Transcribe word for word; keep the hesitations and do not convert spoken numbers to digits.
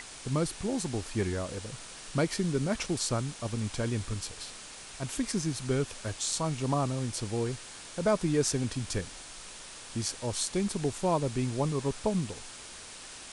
The most plausible theory, however, makes him the natural son of an Italian princess, and fixes his birth at San Germano in Savoy about the year seventeen ten, his ostensible father being one Rotondo.